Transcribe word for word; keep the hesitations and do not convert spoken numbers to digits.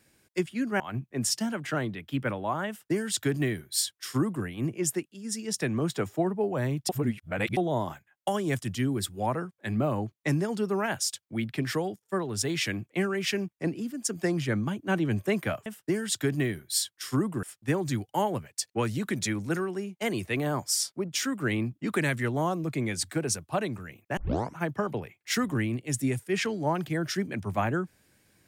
If you'd rather, instead of trying to keep it alive, there's good news. TruGreen is the easiest and most affordable way to put a lawn. All you have to do is water and mow, and they'll do the rest. Weed control, fertilization, aeration, and even some things you might not even think of. There's good news. TruGreen, they'll do all of it, while you can do literally anything else. With TruGreen, you can have your lawn looking as good as a putting green. That's hyperbole. TruGreen is the official lawn care treatment provider